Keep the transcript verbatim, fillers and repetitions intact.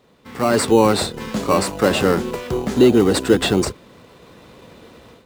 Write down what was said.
Price wars, cost pressure, legal restrictions,